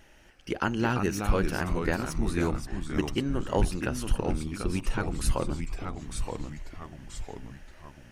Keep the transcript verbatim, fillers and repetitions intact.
Die Anlage ist heute ein modernes Museum mit Innen- und Außengastronomie sowie Tagungsräumen.